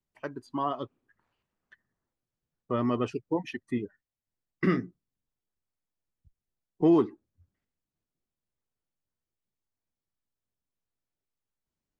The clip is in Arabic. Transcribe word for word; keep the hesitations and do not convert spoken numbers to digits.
تحب تسمعها أكتر، فما بشوفهمش كتير. قول.